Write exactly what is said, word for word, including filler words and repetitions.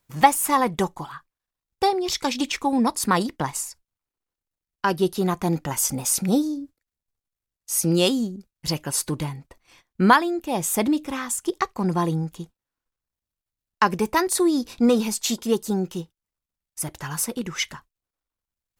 Vesele dokola. Téměř každičkou noc mají ples. A děti na ten ples nesmějí? Smějí, řekl student. Malinké sedmikrásky a konvalínky. A kde tancují nejhezčí květinky? Zeptala se i Duška.